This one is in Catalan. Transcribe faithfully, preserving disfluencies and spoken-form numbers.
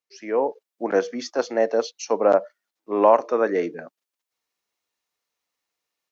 unes vistes netes sobre l'Horta de Lleida.